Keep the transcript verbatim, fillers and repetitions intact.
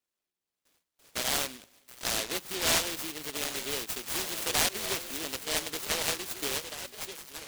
And I'm uh, with you always, even to the end of the age. So Jesus said, I'll be with you in the form of the Holy Spirit.